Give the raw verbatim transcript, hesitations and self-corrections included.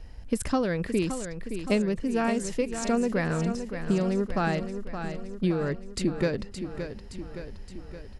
His color increased, his color increased and with his eyes with fixed his on, eyes the ground, on the ground, he only replied, "You are too good, too good, too good, too good."